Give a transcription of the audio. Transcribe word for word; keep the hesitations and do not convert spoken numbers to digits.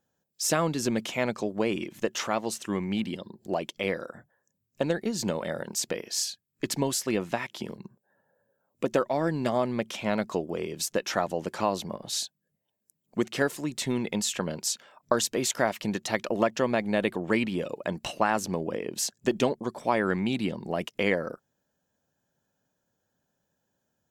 Sound is a mechanical wave that travels through a medium like air. And there is no air in space. It's mostly a vacuum. But there are non-mechanical waves that travel the cosmos. With carefully tuned instruments, our spacecraft can detect electromagnetic radio and plasma waves that don't require a medium like air.